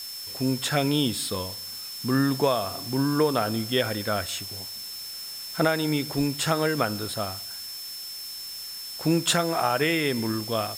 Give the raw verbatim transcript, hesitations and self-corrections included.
궁창이 있어 물과 물로 나뉘게 하리라 하시고, 하나님이 궁창을 만드사 궁창 아래의 물과